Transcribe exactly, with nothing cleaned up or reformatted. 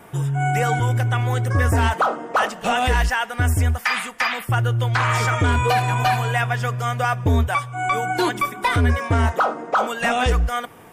Deluca tá muito pesado, tá de pau viajado na cinta, fuzil camuflado, eu tô muito chamado. A mulher vai jogando a bunda e o bonde ficando animado. A mulher vai jogando